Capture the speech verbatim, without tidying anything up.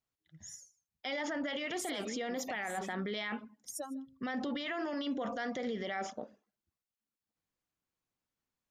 En las anteriores elecciones para la Asamblea, mantuvieron un importante liderazgo.